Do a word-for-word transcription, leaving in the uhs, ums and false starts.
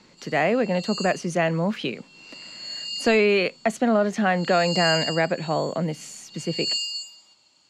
Today we're going to talk about Suzanne Morphew. So I spent a lot of time going down a rabbit hole on this specific